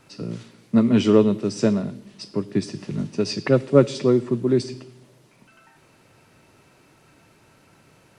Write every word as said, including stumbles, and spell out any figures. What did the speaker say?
на международната сцена спортистите на ЦСКА, в това число и футболистите.